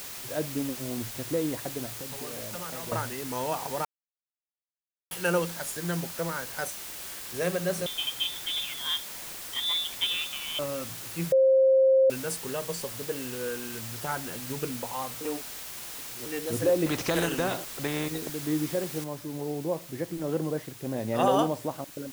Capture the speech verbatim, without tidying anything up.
تقدم ومش هتلاقي حد محتاج. هو المجتمع ده عباره عن ايه؟ ما هو عباره عن احنا لو اتحسنا المجتمع هيتحسن زي ما الناس آه في الناس كلها باصه في جيب بتاع جيوب البعض. وتلاقي اللي بيتكلم ده بيشارك في الموضوع بشكل غير مباشر كمان، يعني آه. لو له مصلحه مثلا